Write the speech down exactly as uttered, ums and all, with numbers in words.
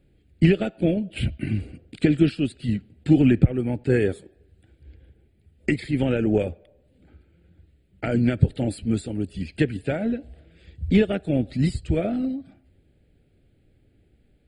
Il raconte quelque chose qui, pour les parlementaires écrivant la loi, a une importance, me semble-t-il, capitale. Il raconte l'histoire